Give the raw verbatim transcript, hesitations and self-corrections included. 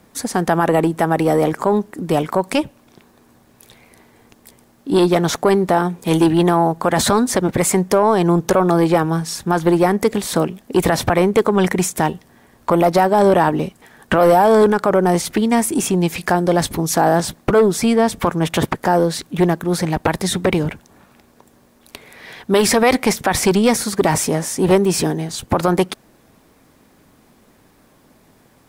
a Santa Margarita María de, Alcon, de Alcoque, y ella nos cuenta: el divino corazón se me presentó en un trono de llamas, más brillante que el sol y transparente como el cristal, con la llaga adorable, rodeado de una corona de espinas y significando las punzadas producidas por nuestros pecados y una cruz en la parte superior. Me hizo ver que esparciría sus gracias y bendiciones por donde